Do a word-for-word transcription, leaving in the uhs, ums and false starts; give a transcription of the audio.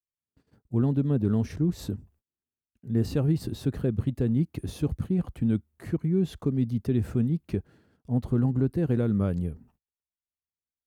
Au lendemain de l'Anschluss, les services secrets britanniques surprirent une curieuse comédie téléphonique entre l'Angleterre et l'Allemagne.